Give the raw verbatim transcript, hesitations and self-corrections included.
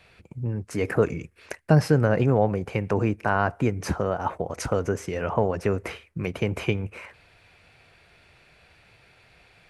嗯，捷克语，但是呢，因为我每天都会搭电车啊、火车这些，然后我就听每天听